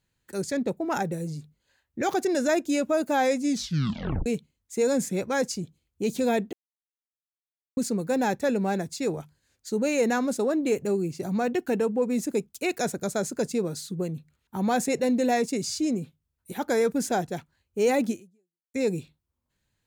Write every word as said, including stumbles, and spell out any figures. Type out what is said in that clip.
ƙarshenta kuma a daji. Lokacin da zaki ya farka ya ji shi sai ransa ya ɓaci ya kira musu magana ta lumana cewa su bayyana masa wanda ya ɗaure shi, amma duka dabbobi suka ƙeƙasa ƙasa suka ce ba su bane, amma sai ɗan dila ya ce shi ne. Haka ya fusata ya yage tsere.